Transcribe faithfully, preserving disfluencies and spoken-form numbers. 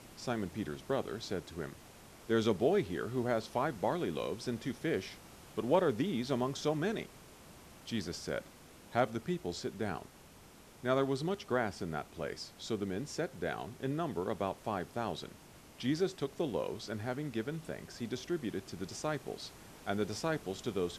Simon Peter's brother said to him, "There's a boy here who has five barley loaves and two fish, but what are these among so many?" Jesus said, "Have the people sit down." Now there was much grass in that place, so the men sat down, in number about five thousand. Jesus took the loaves, and having given thanks, he distributed to the disciples, and the disciples to those